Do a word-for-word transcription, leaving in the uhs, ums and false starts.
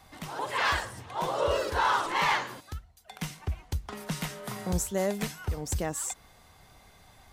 On casse, on roule, bordel! On se lève et on se casse.